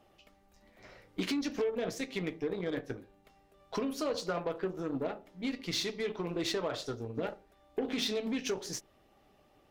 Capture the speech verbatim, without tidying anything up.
İkinci problem ise kimliklerin yönetimi. Kurumsal açıdan bakıldığında bir kişi bir kurumda işe başladığında o kişinin birçok sistem